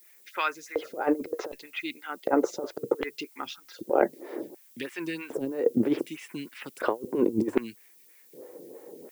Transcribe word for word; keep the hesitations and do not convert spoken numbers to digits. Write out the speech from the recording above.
bevor sie sich vor einiger Zeit entschieden hat, ernsthafte Politik machen zu wollen. Wer sind denn seine wichtigsten Vertrauten in diesem